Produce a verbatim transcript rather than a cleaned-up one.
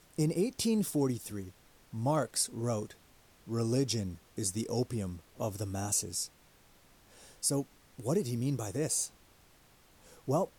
In eighteen forty-three, Marx wrote, "Religion is the opium of the masses." So, what did he mean by this? Well,